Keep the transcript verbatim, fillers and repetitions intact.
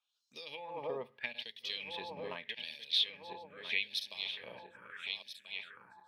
The haunter of Patrick Jones's nightmares, James Barker. James Barker.